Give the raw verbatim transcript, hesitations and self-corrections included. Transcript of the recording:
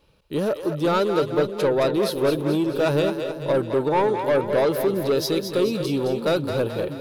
यह उद्यान लगभग चौवालीस वर्ग मील का है और डुगोंग और डॉल्फिन जैसे कई जीवों का घर है।